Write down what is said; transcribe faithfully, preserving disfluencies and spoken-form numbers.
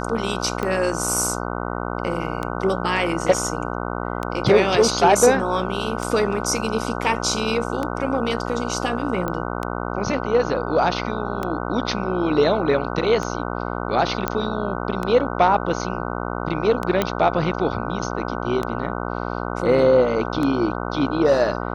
políticas é, globais, assim. Então que eu, eu acho eu que saiba... esse nome foi muito significativo para o momento que a gente está vivendo. Com certeza. Eu acho que o último Leão, Leão treze, eu acho que ele foi o primeiro papa, assim, primeiro grande papa reformista que teve, né? É, que queria